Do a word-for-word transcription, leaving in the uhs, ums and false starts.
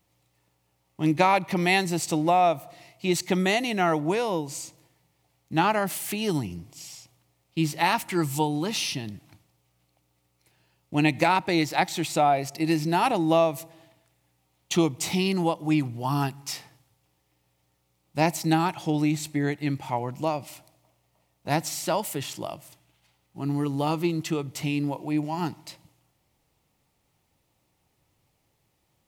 When God commands us to love, he is commanding our wills, not our feelings. He's after volition. When agape is exercised, it is not a love to obtain what we want. That's not Holy Spirit-empowered love. That's selfish love, when we're loving to obtain what we want.